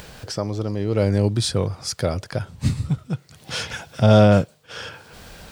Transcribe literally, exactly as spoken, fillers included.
Tak samozrejme Juraj neobyšiel skrátka. uh,